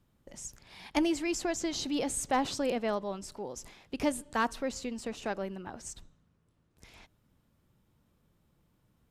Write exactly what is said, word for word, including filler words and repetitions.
this. And these resources should be especially available in schools because that's where students are struggling the most.